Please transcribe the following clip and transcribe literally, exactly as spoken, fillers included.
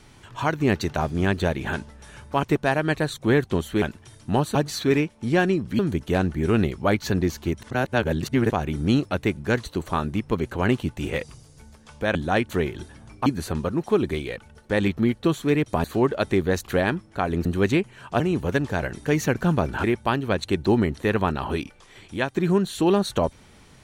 ਹੜ੍ਹ ਦੀਆਂ ਚੇਤਾਵਨੀਆਂ ਜਾਰੀ ਹਨ। ਭਾਰਤੀ ਪੈਰਾਮੀਟਰ ਸਕੁਏਅਰ ਤੋਂ ਸਵੇਰ ਮੌਸਮ ਅੱਜ ਸਵੇਰੇ ਯਾਨੀ ਵਿਗਿਆਨ ਬਿਊਰੋ ਨੇ ਵਾਈਟ ਸੰਡੇਜ਼ ਖੇਤਰ ਦਾ ਗੱਲ ਭਾਰੀ ਮੀਂਹ ਅਤੇ ਗਰਜ ਤੂਫਾਨ ਦੀ ਭਵਿੱਖਬਾਣੀ ਕੀਤੀ ਹੈ। ਪੈਰਾਲਾਈਟ ਰੇਲ ਅੱਠ ਦਸੰਬਰ ਨੂੰ ਖੁੱਲ੍ਹ ਗਈ ਹੈ। ਪਹਿਲੀ ਮੀਟ ਤੋਂ ਸਵੇਰੇ ਪੰਜ ਫੋਰਡ ਅਤੇ ਵੈਸਟ ਰੈਮ ਕਾਰਲਿੰਗ ਪੰਜ ਵਜੇ ਅਣੀ ਵਧਣ ਕਾਰਨ ਕਈ ਸੜਕਾਂ ਬੰਦ ਹਨ। ਪੰਜ ਵੱਜ ਕੇ ਦੋ ਮਿੰਟ ਤੇ ਰਵਾਨਾ ਹੋਈ। ਯਾਤਰੀ ਹੁਣ ਸੋਲਾਂ ਸਟਾਪ